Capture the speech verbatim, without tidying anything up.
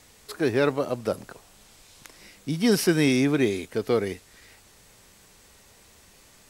герба Абданков. Единственный еврей, который